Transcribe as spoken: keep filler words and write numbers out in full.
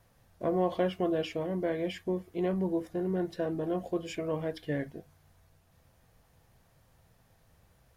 اما آخرش مادر شوهرم برگشت گفت اینم با گفتن من تنبلم خودشو راحت کرده.